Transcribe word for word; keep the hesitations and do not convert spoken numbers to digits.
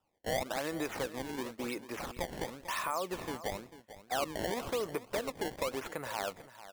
Um, and in this segment, we'll be discussing how this is done, um, also the benefits for this can have,